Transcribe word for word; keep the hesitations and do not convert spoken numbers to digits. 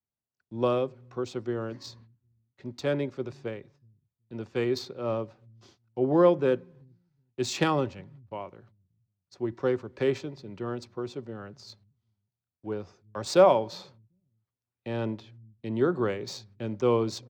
love, perseverance, contending for the faith in the face of a world that is challenging, Father. So we pray for patience, endurance, perseverance with ourselves and in your grace and those